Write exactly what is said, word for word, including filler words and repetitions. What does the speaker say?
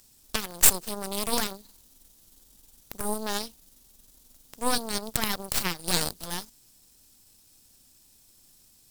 อ่านหนังสือพิมพ์วันนี้ร่วงรู้ไหมร่วงนั้นกลายเป็นข่าวใหญ่ไปแล้ว